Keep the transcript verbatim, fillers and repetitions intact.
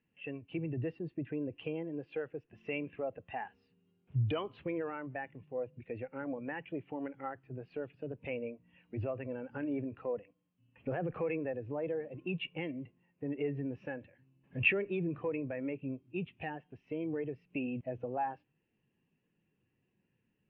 keeping the distance between the can and the surface the same throughout the pass. Don't swing your arm back and forth because your arm will naturally form an arc to the surface of the painting, resulting in an uneven coating. You'll have a coating that is lighter at each end than it is in the center. Ensure an even coating by making each pass the same rate of speed as the last.